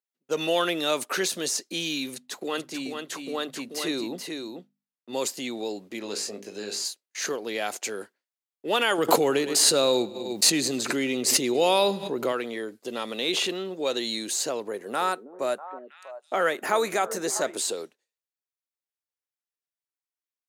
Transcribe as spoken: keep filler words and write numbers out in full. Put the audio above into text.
the morning of Christmas Eve twenty twenty-two. Most of you will be listening to this shortly after when I recorded, so Susan's greetings to you all regarding your denomination, whether you celebrate or not. But, all right, how we got to this episode.